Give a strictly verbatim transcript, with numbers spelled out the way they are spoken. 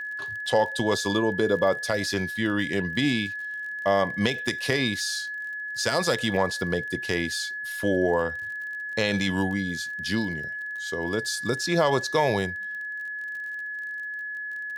talk to us a little bit about Tyson Fury, and B, um, make the case. Sounds like he wants to make the case for Andy Ruiz Junior So let's let's see how it's going.